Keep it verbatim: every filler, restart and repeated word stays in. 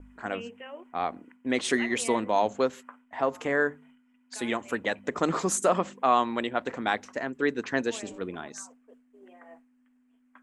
kind of um, make sure you're still involved with healthcare so you don't forget the clinical stuff um, when you have to come back to M three. The transition is really nice.